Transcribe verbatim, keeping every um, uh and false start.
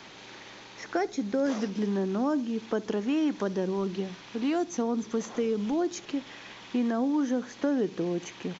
Скачет дождик длинноногий по траве и по дороге, льется он в пустые бочки, и на ужах сто веточки.